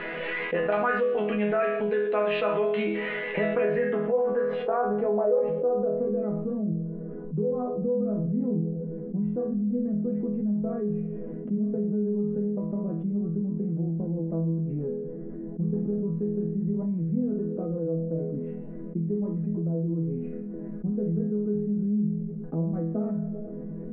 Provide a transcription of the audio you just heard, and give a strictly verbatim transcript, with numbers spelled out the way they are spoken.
é dar mais oportunidade para o deputado estadual que representa o povo desse estado, que é o maior estado da federação do, do Brasil, um estado de dimensões continentais, que muitas vezes você ir para Tabatinga, você não tem voo para voltar no outro dia. Muitas vezes você precisa ir lá em Vila, deputado Legal Pérez, e tem uma dificuldade logística. Muitas vezes eu preciso ir ao Maitá,